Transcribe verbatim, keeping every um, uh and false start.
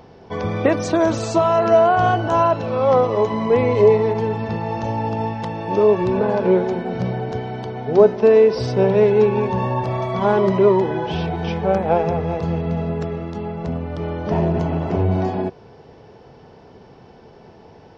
It's her sorrow, not of men, no matter what they say, I know she tried.